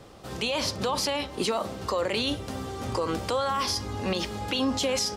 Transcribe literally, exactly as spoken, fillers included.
diez, doce y yo corrí con todas mis pinches